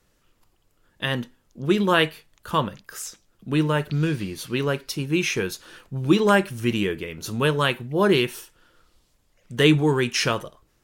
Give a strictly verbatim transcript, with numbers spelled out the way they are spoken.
And we like comics. We like movies. We like T V shows. We like video games. And we're like, what if they were each other?